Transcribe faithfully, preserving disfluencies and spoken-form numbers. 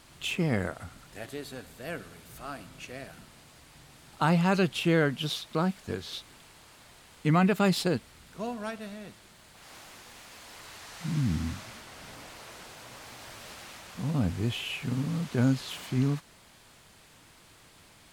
chair. That is a very fine chair. I had a chair just like this. You mind if I sit? Go right ahead. Hmm. Boy, this sure does feel